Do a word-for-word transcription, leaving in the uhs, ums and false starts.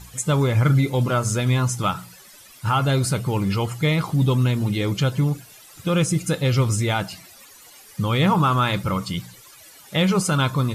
Predstavuje hrdý obraz zemianstva. Hádajú sa kvôli Žofke, chudobnému dievčaťu, ktoré si chce Ežo vziať. No jeho mama je proti. Ežo sa nakoniec